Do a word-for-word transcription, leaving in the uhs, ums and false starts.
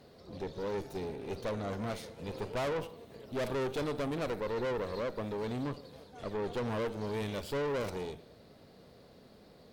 de poder este, estar una vez más en estos pagos y aprovechando también a recorrer obras, ¿verdad? Cuando venimos aprovechamos a ver cómo vienen las obras de